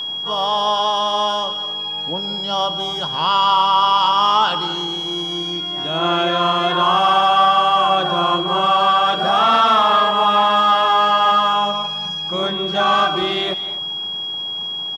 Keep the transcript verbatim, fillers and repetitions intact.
Punya Bihari Jai Radha Madhav Kunj Bihari.